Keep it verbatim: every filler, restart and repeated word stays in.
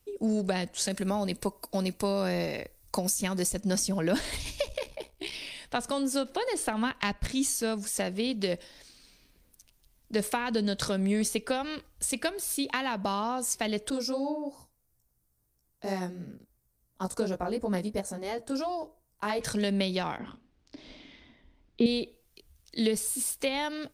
ou ben, tout simplement, on n'est pas, on n'est pas euh, conscient de cette notion-là. Parce qu'on ne nous a pas nécessairement appris ça, vous savez, de, de faire de notre mieux. C'est comme, c'est comme si, à la base, il fallait toujours, euh, en tout cas, je vais parler pour ma vie personnelle, toujours être le meilleur. Et le système